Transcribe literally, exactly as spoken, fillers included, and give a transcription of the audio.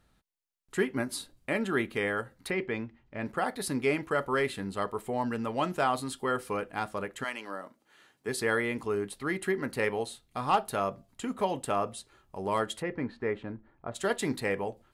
Treatments, injury care, taping, and practice and game preparations are performed in the one thousand square foot athletic training room. This area includes three treatment tables, a hot tub, two cold tubs, a large taping station, a stretching table,